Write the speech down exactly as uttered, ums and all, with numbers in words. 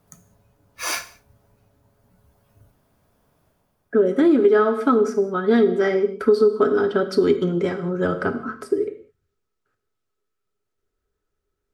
对，但也比较放松吧，像你在图书馆，然后就要注意音量或者要干嘛之类的。